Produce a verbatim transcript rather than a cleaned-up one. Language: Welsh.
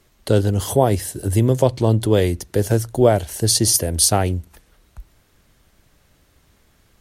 Doeddwn yn chwaith ddim yn fodlon dweud beth oedd gwerth y system sain.